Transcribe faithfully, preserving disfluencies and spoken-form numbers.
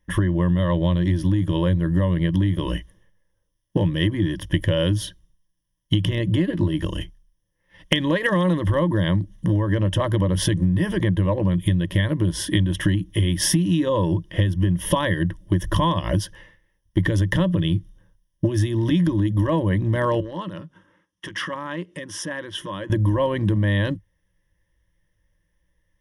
country where marijuana is legal and they're growing it legally. Well, maybe it's because you can't get it legally. And later on in the program, we're going to talk about a significant development in the cannabis industry. A C E O has been fired with cause because a company was illegally growing marijuana to try and satisfy the growing demand.